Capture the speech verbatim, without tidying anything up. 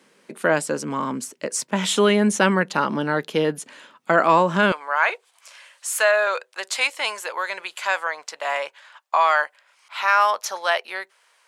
for us as moms, especially in summertime when our kids are all home, right? So the two things that we're going to be covering today are how to let your